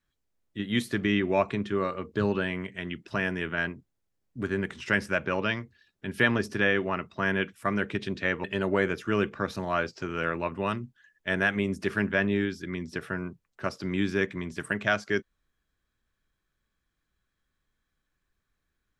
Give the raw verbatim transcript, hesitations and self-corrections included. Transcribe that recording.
it used to be you walk into a, a building and you plan the event within the constraints of that building. And families today want to plan it from their kitchen table in a way that's really personalized to their loved one. And that means different venues. It means different custom music. It means different caskets.